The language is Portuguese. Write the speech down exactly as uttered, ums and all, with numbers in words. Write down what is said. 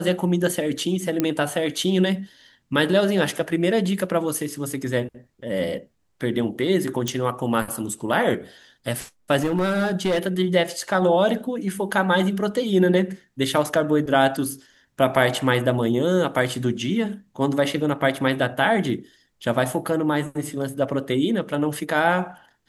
fazer a comida certinho, se alimentar certinho, né? Mas, Leozinho, acho que a primeira dica para você, se você quiser é, perder um peso e continuar com massa muscular, é fazer uma dieta de déficit calórico e focar mais em proteína, né? Deixar os carboidratos para a parte mais da manhã, a parte do dia. Quando vai chegando a parte mais da tarde, já vai focando mais nesse lance da proteína para não ficar